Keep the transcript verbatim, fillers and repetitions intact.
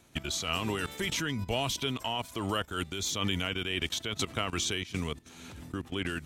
The sound. We're featuring Boston Off the Record this Sunday night at eight. Extensive conversation with group leader